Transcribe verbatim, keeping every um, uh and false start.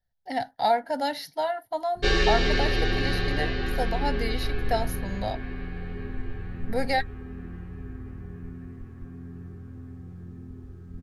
Eee, arkadaşlar falan arkadaşlık ilişkilerimiz de daha değişikti aslında. Böyle ger